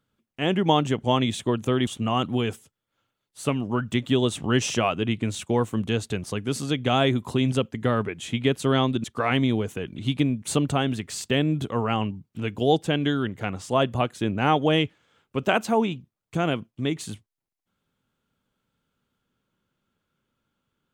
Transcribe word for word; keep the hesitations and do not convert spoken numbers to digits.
Andrew Mangiapane scored thirty, not with some ridiculous wrist shot that he can score from distance. Like, this is a guy who cleans up the garbage. He gets around and it's grimy with it. He can sometimes extend around the goaltender and kind of slide pucks in that way, but that's how he kind of makes his